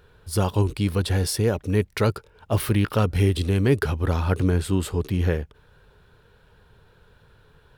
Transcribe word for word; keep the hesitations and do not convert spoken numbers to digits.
زاغوں کی وجہ سے اپنے ٹرک افریقہ بھیجنے میں گھبراہٹ محسوس ہوتی ہے۔